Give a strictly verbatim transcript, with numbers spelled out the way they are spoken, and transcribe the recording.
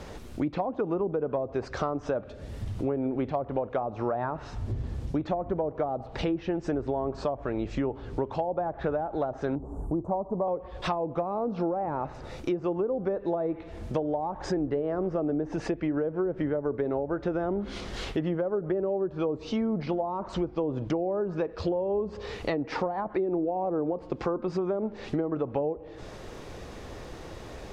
We talked a little bit about this concept when we talked about God's wrath. We talked about God's patience and His long-suffering. If you'll recall back to that lesson, we talked about how God's wrath is a little bit like the locks and dams on the Mississippi River, if you've ever been over to them. If you've ever been over to those huge locks with those doors that close and trap in water, and what's the purpose of them? You remember the boat